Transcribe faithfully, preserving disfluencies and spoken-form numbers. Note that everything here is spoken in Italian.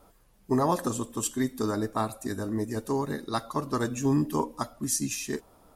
Una volta sottoscritto dalle parti e dal mediatore, l'accordo raggiunto acquisisce